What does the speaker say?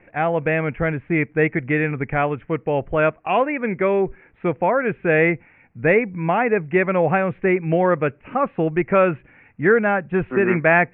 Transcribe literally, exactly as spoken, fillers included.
Alabama trying to see if they could get into the college football playoff. I'll even go so far to say they might have given Ohio State more of a tussle because you're not just sitting mm-hmm. back